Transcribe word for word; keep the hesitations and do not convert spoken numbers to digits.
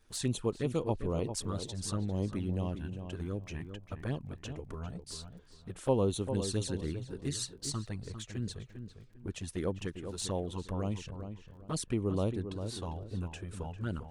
Since whatever operates must in some way be united to the object about which it operates, it follows of necessity that this something extrinsic, which is the object of the soul's operation, must be related to the soul in a twofold manner.